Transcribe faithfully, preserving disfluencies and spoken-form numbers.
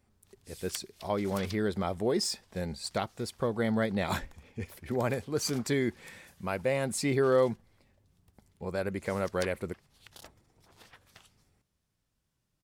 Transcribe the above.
If this all you want to hear is my voice, then stop this program right now. If you want to listen to my band, Sea Hero, well, that'll be coming up right after the